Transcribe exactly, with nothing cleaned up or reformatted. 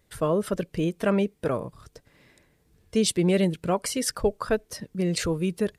Fall von der Petra mitgebracht. Die ist bei mir in der Praxis gehockt, weil schon wieder